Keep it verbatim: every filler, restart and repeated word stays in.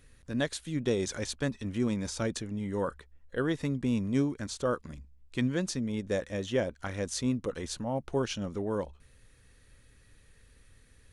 The next few days I spent in viewing the sights of New York, everything being new and startling, convincing me that as yet I had seen but a small portion of the world.